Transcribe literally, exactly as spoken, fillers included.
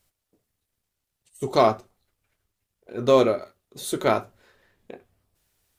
Sukat. Doğru. Sukat.